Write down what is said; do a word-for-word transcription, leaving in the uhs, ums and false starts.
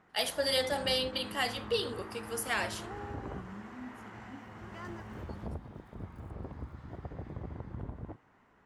A gente poderia também brincar de bingo. O que, que você acha?